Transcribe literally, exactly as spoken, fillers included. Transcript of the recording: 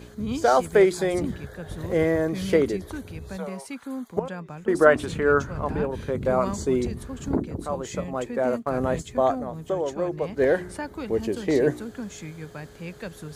south-facing and shaded. So, three branches here I'll be able to pick out and see. Probably something like that. I find a nice spot and I'll throw a rope up there, which is here.